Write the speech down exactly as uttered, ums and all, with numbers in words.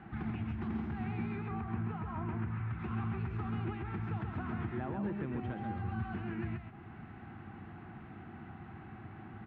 La voz de este muchacho.